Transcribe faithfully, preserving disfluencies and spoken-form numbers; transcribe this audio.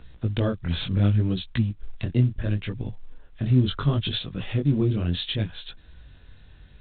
The darkness about him was deep and impenetrable, and he was conscious of a heavy weight on his chest.